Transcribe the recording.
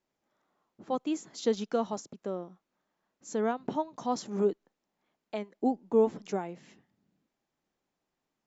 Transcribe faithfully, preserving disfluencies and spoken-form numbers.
Fortis Surgical Hospital Serapong Course Road and Woodgrove Drive